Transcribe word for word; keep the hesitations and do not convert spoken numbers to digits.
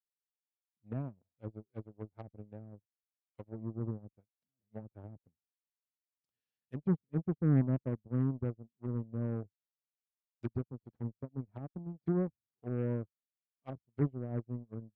now as of, as of what's happening now of what you really want to want to happen. Inter- interestingly enough, our brain doesn't really know the difference between something happening to us or us visualizing or